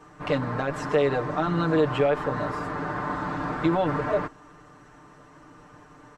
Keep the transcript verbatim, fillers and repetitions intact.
In that state of unlimited joyfulness, you will